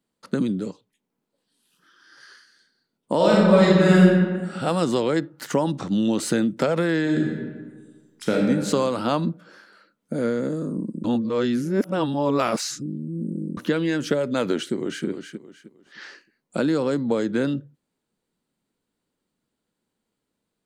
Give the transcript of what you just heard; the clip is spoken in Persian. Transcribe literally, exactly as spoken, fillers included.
نمینداخت. آقای بایدن هم از آقای ترامپ مسن‌تر چندین سال، هم لایزه نمال است، کمی هم شاید نداشته باشه باشه باشه ولی آقای بایدن